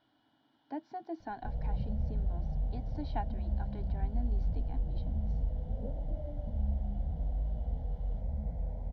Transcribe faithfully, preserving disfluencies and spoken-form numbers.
That's not the sound of crashing cymbals, it's the shattering of their journalistic ambitions.